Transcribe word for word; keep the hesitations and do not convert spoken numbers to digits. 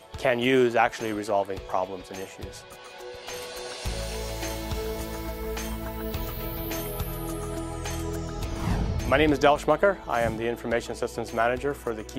can use actually resolving problems and issues. My name is Del Schmucker. I am the Information Systems Manager for the Key